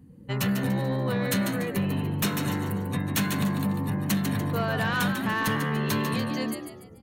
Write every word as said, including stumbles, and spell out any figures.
and cool and pretty, but I'm happy.